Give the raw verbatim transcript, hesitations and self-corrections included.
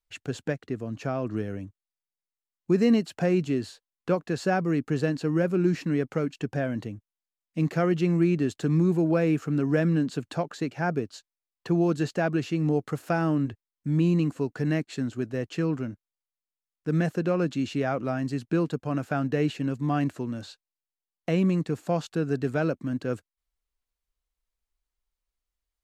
Perspective on Child Rearing. Within its pages, Doctor Saberi presents a revolutionary approach to parenting, encouraging readers to move away from the remnants of toxic habits towards establishing more profound, meaningful connections with their children. The methodology she outlines is built upon a foundation of mindfulness, aiming to foster the development of